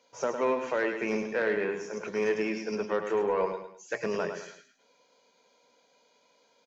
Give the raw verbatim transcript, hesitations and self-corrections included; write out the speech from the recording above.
several fairy-themed areas and communities in the virtual world Second Life.